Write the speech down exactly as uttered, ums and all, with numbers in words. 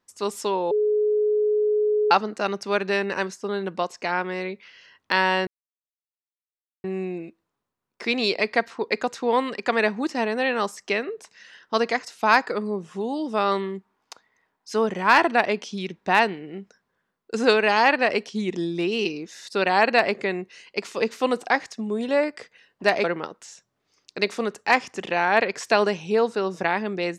Het was zo avond aan het worden en we stonden in de badkamer. En ik weet niet, ik, heb, ik had gewoon... Ik kan me dat goed herinneren als kind. Had ik echt vaak een gevoel van... Zo raar dat ik hier ben. Zo raar dat ik hier leef. Zo raar dat ik een... Ik, ik vond het echt moeilijk dat ik vorm had. En ik vond het echt raar. Ik stelde heel veel vragen bij